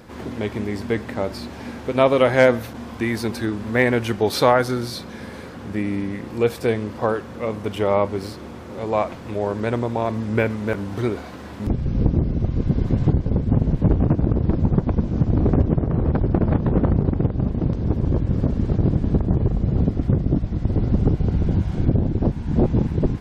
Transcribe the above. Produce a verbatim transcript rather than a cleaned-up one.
making these big cuts. But now that I have these into manageable sizes, the lifting part of the job is a lot more minimum on mem, mem, bleh.